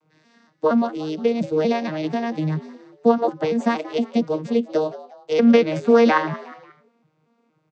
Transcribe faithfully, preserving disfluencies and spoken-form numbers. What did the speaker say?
Como y Venezuela en América Latina. Podemos pensar este conflicto en Venezuela.